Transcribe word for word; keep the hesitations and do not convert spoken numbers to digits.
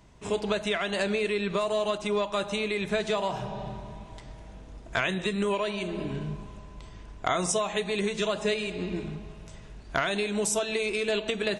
خطبة عن أمير البررة وقتيل الفجرة، عن ذي النورين، عن صاحب الهجرتين، عن المصلي إلى القبلة